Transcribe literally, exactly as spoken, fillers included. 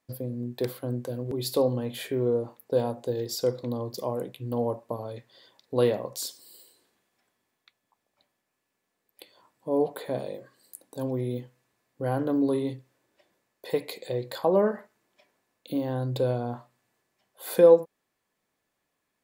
something different, then we still make sure that the circle nodes are ignored by layouts. Okay, then we randomly pick a color and uh, fill